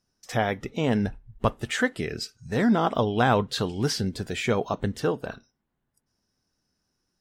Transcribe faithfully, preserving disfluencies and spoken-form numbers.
tagged in, but the trick is they're not allowed to listen to the show up until then.